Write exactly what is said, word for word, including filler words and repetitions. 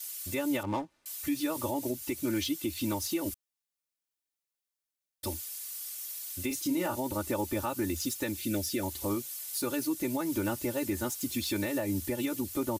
Dernièrement, plusieurs grands groupes technologiques et financiers ont destiné à rendre interopérables les systèmes financiers entre eux. Ce réseau témoigne de l'intérêt des institutionnels à une période où peu d'entreprises